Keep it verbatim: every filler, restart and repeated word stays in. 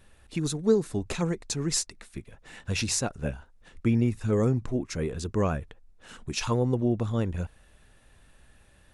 He was a willful, characteristic figure as she sat there, beneath her own portrait as a bride, which hung on the wall behind her.